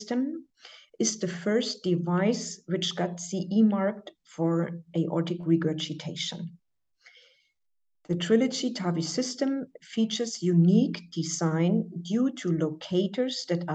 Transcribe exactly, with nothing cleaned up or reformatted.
system is the first device which got C E marked for aortic regurgitation. The Trilogy TAVI system features unique design due to locators that